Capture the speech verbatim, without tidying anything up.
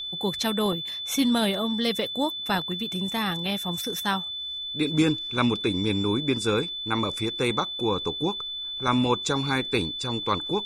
cuộc trao đổi. Xin mời ông Lê Vệ Quốc và quý vị thính giả nghe phóng sự sau. Điện Biên là một tỉnh miền núi biên giới nằm ở phía tây bắc của Tổ quốc, là một trong hai tỉnh trong toàn quốc